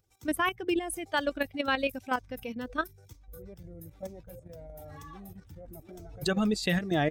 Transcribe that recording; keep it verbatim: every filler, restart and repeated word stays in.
Masai कबीला से ताल्लुक रखने वाले एक अफराद का कहना था, जब हम इस शहर में आए